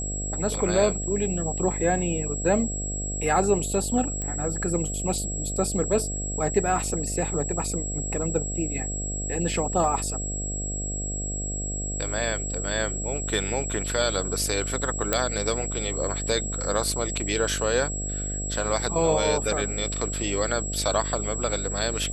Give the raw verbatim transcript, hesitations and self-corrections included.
الناس كلها تمام. بتقول ان مطروح يعني قدام هي عايزه مستثمر، يعني عايزه كذا مستثمر مستثمر بس، وهتبقى احسن من الساحل وهتبقى احسن من الكلام ده بكتير يعني، لان شواطئها احسن. تمام تمام، ممكن ممكن فعلا، بس هي الفكرة كلها ان ده ممكن يبقى محتاج راس مال كبيرة شوية عشان الواحد ان هو اه اه يقدر فعلا. ان يدخل فيه، وانا بصراحة المبلغ اللي معايا مش